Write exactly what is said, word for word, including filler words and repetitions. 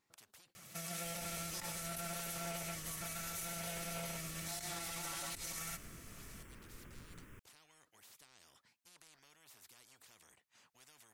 Power or style, eBay Motors has got you covered. With over